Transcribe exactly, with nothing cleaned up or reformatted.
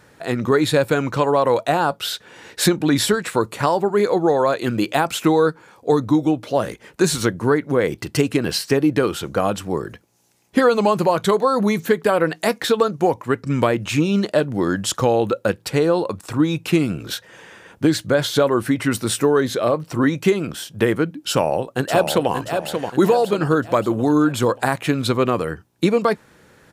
and Grace F M Colorado apps, simply search for Calvary Aurora in the App Store or Google Play. This is a great way to take in a steady dose of God's Word. Here in the month of October, we've picked out an excellent book written by Gene Edwards called A Tale of Three Kings. This bestseller features the stories of three kings, David, Saul, and Saul, Absalom. And Absalom. We've Absalom. all been hurt Absalom. by the words or actions of another, even by